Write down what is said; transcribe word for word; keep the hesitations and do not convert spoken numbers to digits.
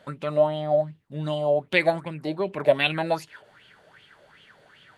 Porque no, no pegan contigo, porque a mí al menos